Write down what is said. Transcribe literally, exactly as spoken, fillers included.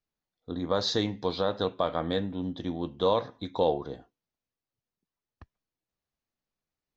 Li va ser imposat el pagament d'un tribut d'or i coure.